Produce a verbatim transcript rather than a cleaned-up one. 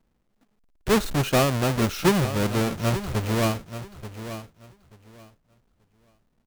Tu słyszałem nagle szum wody nadchodziła.